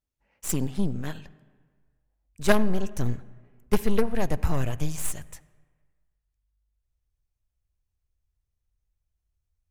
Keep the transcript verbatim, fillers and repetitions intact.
sin himmel. John Milton, Det förlorade paradiset.